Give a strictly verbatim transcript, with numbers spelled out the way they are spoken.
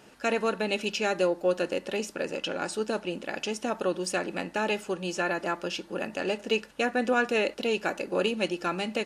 care vor beneficia de o cotă de treisprezece la sută, printre acestea produse alimentare, furnizarea de apă și curent electric, iar pentru alte trei categorii, medicamente,